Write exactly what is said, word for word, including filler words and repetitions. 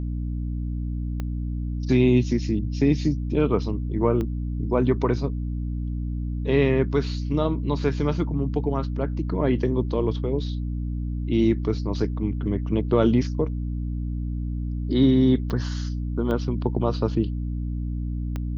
Sí, sí, sí, sí, sí, tienes razón. Igual, igual yo por eso. Eh, pues no, no sé, se me hace como un poco más práctico. Ahí tengo todos los juegos y pues no sé, como que me conecto al Discord y pues se me hace un poco más fácil.